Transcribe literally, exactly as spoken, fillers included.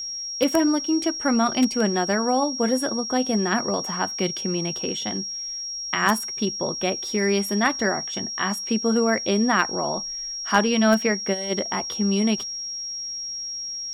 If I'm looking to promote into another role, what does it look like in that role to have good communication? Ask people, get curious in that direction. Ask people who are in that role. How do you know if you're good at communicating?